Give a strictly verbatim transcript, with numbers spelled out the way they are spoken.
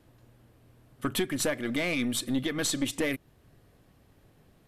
for two consecutive games, and you get Mississippi State